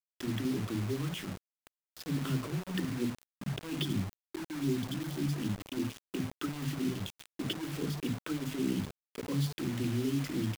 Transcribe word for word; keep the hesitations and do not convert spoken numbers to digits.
to do a good workshop. So I go out with biking. It gives us a, a, a privilege. It gives us a privilege for us to relate with